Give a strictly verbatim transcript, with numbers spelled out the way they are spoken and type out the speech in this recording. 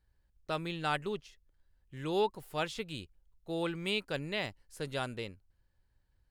तमिलनाडु च, लोक फर्श गी कोलमें कन्नै सजांदे न।